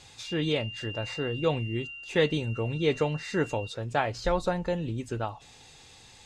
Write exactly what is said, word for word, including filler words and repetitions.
试验指的是用于确定溶液中是否存在硝酸根离子的。